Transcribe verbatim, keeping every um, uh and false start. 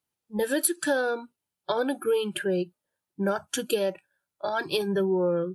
never to come on a green twig, not to get on in the world.